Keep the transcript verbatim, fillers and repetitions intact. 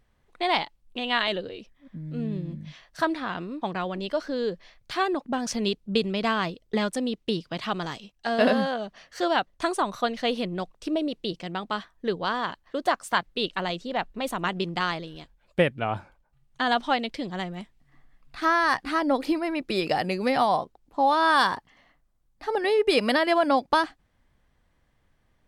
นี่แหละง่ายๆเลยอืมคำถามของเราวันนี้ก็คือถ้านกบางชนิดบินไม่ได้แล้วจะมีปีกไว้ทำอะไรเออคือแบบทั้งสองคนเคยเห็นนกที่ไม่มีปีกกันบ้างปะหรือว่ารู้จักสัตว์ปีกอะไรที่แบบไม่สามารถบินได้อะไรเงี้ยเป็ดเหรออ่ะแล้วพลอยนึกถึงอะไรไหมถ้าถ้านกที่ไม่มีปีกอะนึกไม่ออกเพราะว่าถ้ามันไม่มีปีกไม่น่าเรียกว่านกปะ